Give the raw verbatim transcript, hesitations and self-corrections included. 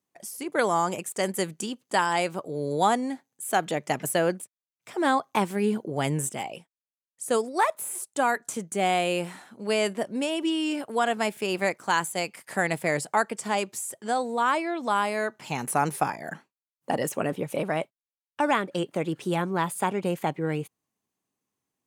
super long, extensive, deep dive, one subject episodes come out every Wednesday. So let's start today with maybe one of my favorite classic current affairs archetypes, the liar, liar, pants on fire. That is one of your favorite. Around eight thirty p.m. last Saturday, February